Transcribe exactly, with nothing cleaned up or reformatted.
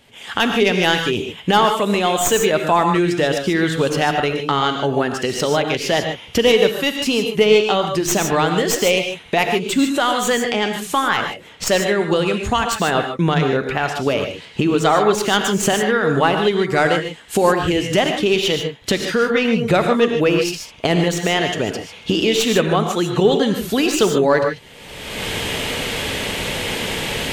I'm P M Yankee. Now from the Alcivia Farm News Desk, here's what's happening on a Wednesday. So like I said, today the fifteenth day of December. On this day, back in two thousand five, Senator William Proxmire passed away. He was our Wisconsin senator and widely regarded for his dedication to curbing government waste and mismanagement. He issued a monthly Golden Fleece Award